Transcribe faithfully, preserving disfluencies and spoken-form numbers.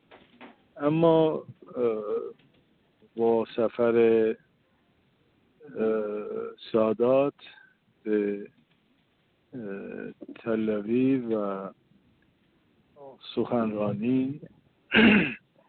اما با سفر سادات به تل آویو و سخنرانی